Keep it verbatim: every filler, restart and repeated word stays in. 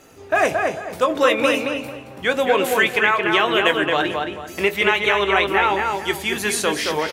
Hey, hey, don't blame me. You're the one freaking out and yelling at everybody. And if you're not yelling right now, your fuse is so short.